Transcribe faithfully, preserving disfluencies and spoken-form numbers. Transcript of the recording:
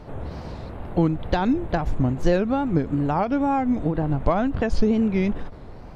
Und dann darf man selber mit dem Ladewagen oder einer Ballenpresse hingehen